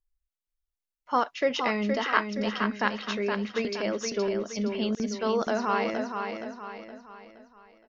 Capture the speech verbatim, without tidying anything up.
Partridge owned a hat-making factory and retail store in Paynesville, Ohio.